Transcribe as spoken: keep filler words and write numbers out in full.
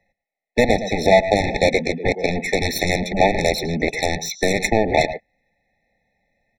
That's exactly embedded in Brooklyn, introducing into Mormonism the term spiritual life.